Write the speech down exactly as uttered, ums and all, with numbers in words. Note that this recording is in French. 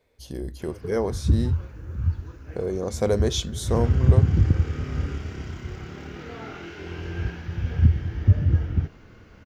qui est qui est offert aussi. Heu, il y a un salamèche, il me semble.